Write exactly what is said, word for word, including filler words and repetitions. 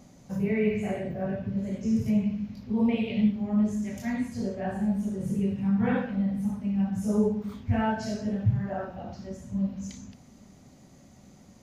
I'm very excited about it because I do think it will make an enormous difference to the residents of the city of Pembroke, and it's something I'm so proud to have been a part of up to this point.